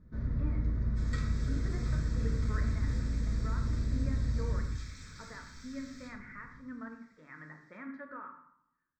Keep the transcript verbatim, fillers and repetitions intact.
Sam hacking a money scam and that Sam took off.